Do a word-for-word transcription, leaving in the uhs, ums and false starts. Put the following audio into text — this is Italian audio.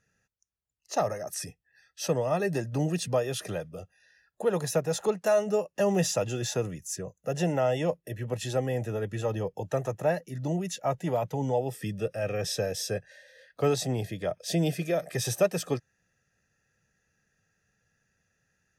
Ciao ragazzi, sono Ale del Dunwich Buyers Club. Quello che state ascoltando è un messaggio di servizio. Da gennaio, e più precisamente dall'episodio ottantatré, il Dunwich ha attivato un nuovo feed R S S. Cosa significa? Significa che se state ascoltando